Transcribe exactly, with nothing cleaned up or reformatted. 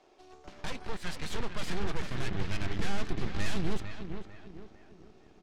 Hay cosas que solo pasan una vez al año, la Navidad, tu cumpleaños.